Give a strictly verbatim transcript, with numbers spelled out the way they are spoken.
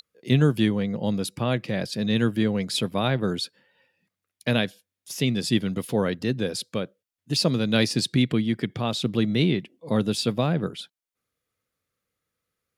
interviewing on this podcast and interviewing survivors, and I've seen this even before I did this, but they're some of the nicest people you could possibly meet are the survivors.